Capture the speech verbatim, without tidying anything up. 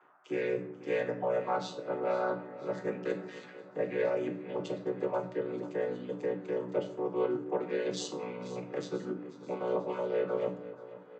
que, que nos mueve más a la, a la gente, ya que hay mucha gente más que el, que el, que, que el best fútbol, porque es, un, es el, uno, uno de los